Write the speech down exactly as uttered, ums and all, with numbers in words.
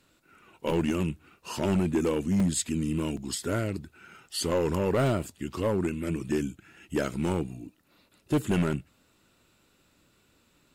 آریان خان دلاویز که نیما گسترد، سالها رفت که کار من و دل یغما بود. طفل من